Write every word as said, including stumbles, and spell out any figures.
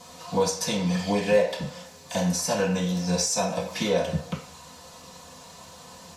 was tinged with red, and suddenly the sun appeared.